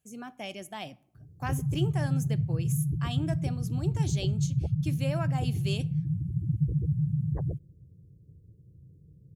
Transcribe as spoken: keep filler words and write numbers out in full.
e matérias da época. Quase trinta anos depois, ainda temos muita gente que vê o H I V